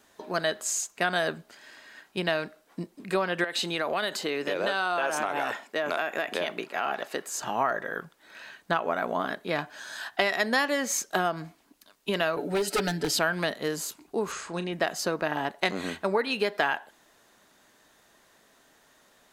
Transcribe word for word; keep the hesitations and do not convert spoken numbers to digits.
when it's gonna, you know, go in a direction you don't want it to, then yeah, that, no, that's no, not God. That, no. that, that can't yeah. be God if it's hard or not what I want. Yeah. And, and that is, um, you know, wisdom and discernment is, oof, we need that so bad. And, mm-hmm. and where do you get that?